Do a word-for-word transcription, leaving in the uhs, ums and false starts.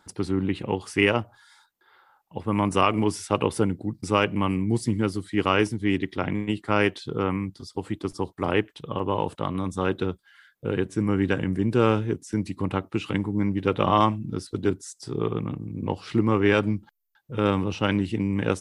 persönlich auch sehr. Auch wenn man sagen muss, es hat auch seine guten Seiten. Man muss nicht mehr so viel reisen für jede Kleinigkeit. Das hoffe ich, dass es auch bleibt. Aber auf der anderen Seite, jetzt sind wir wieder im Winter. Jetzt sind die Kontaktbeschränkungen wieder da. Es wird jetzt noch schlimmer werden. Wahrscheinlich im ersten